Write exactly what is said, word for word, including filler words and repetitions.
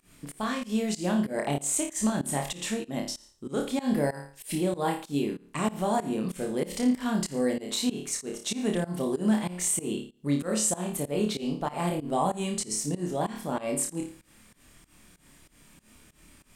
Five years younger at six months after treatment. Look younger, feel like you. Add volume for lift and contour in the cheeks with Juvederm Voluma X C. Reverse signs of aging by adding volume to smooth laugh lines with